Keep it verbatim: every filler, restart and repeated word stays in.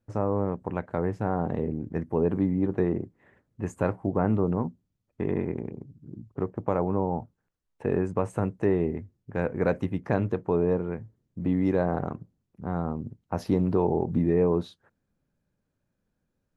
pasado por la cabeza el, el poder vivir de, de estar jugando, ¿no? Eh, Creo que para uno se- es bastante gra- gratificante poder vivir a- a- haciendo videos